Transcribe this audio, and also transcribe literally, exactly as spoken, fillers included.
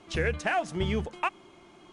Chair tells me you've...